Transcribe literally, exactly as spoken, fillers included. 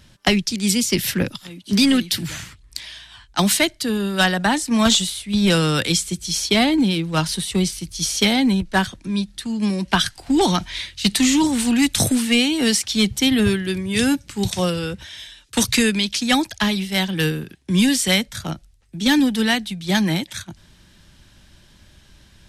à utiliser ces fleurs? Dis-nous tout. Fleurs. En fait, euh, à la base, moi, je suis euh, esthéticienne et voire socio-esthéticienne, et parmi tout mon parcours, j'ai toujours voulu trouver euh, ce qui était le, le mieux pour euh, pour que mes clientes aillent vers le mieux-être, bien au-delà du bien-être.